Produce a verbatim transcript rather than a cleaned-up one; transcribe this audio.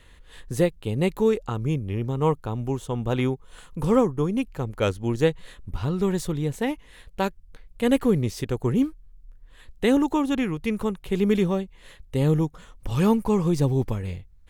যে কেনেকৈ আমি নিৰ্মাণৰ কামবোৰ চম্ভালিও ঘৰৰ দৈনিক কাম-কাজবোৰ যে ভালদৰে চলি আছে তাক কেনেকৈ নিশ্চিত কৰিম? তেওঁলোকৰ যদি ৰুটিনখন খেলিমেলি হয় তেওঁলোক ভয়ংকৰ হৈ যাবও পাৰে।